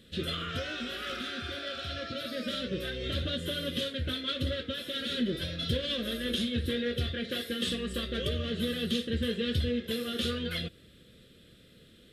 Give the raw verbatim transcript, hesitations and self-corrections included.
Tá passando fome, tá magro, é pra caralho. Porra, neguinho, se liga, presta atenção. Saca pela gira azul, três exércitos e peladão.